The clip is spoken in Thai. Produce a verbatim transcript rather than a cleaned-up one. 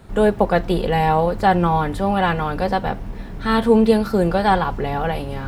โดยปกติแล้วจะนอนช่วงเวลานอนก็จะแบบห้าทุ่มเที่ยงคืนก็จะหลับแล้วอะไรเงี้ย